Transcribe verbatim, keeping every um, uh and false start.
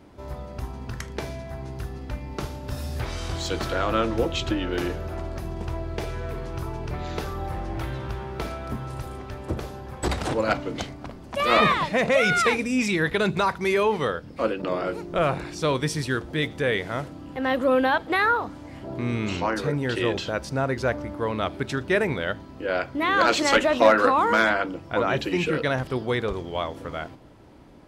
Sit down and watch T V. What happened? Oh. Hey, take it easy, you're gonna knock me over. I didn't know I... Uh, so this is your big day, huh? Am I grown up now? Hmm, ten years kid. old, that's not exactly grown up, but you're getting there. Yeah, now can I drive your car? Man and I think you're gonna have to wait a little while for that.